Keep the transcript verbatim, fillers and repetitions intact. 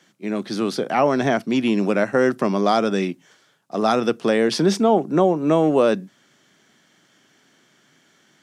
you know, because it was an hour and a half meeting. And what I heard from a lot of the, a lot of the players, and it's no, no, no, uh,